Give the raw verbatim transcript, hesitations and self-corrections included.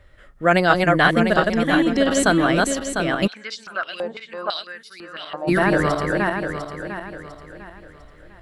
running off of nothing but a tiny bit of sunlight, of sunlight.